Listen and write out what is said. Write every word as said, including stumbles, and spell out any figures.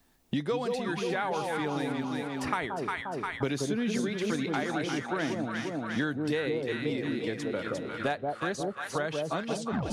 You go into your shower feeling tired, but as soon as you reach for the Irish Spring, your day immediately gets better. That crisp, fresh, unmistakable